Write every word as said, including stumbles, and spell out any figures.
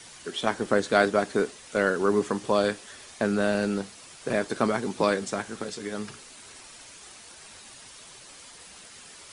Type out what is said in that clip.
or sacrifice guys back to, or remove from play, and then they have to come back and play and sacrifice again.